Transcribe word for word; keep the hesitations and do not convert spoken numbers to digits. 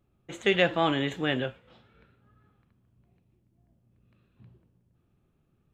Stick that phone in this window.